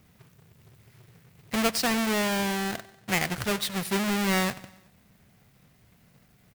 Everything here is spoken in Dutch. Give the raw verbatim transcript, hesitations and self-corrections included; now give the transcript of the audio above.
En wat zijn de, nou ja, de grootste bevindingen